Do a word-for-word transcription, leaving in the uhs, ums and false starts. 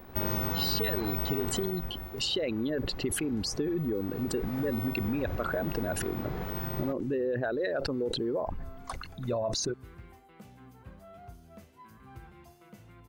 källkritik kängert till filmstudion. Lite, väldigt mycket metaskämt i den här filmen. Men det härliga är att de låter det ju vara. Ja, absolut.